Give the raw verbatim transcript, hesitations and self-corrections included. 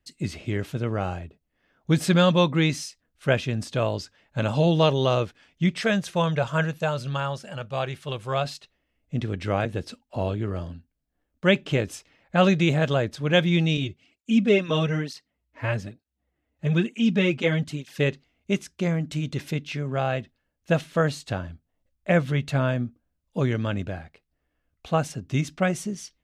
is here for the ride. With some elbow grease, fresh installs, and a whole lot of love, you transformed one hundred thousand miles and a body full of rust into a drive that's all your own. Brake kits, L E D headlights, whatever you need, eBay Motors has it. And with eBay Guaranteed Fit, it's guaranteed to fit your ride the first time, every time, or your money back. Plus, at these prices,